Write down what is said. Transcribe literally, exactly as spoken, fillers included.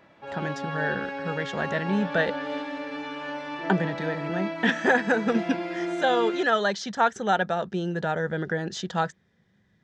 come into her, her racial identity, but I'm gonna do it anyway. So, you know, like, she talks a lot about being the daughter of immigrants. She talks